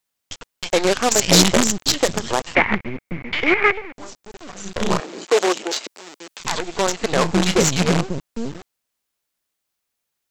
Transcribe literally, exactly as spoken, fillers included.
And your conversation even reflect that. How are you going to know who did you?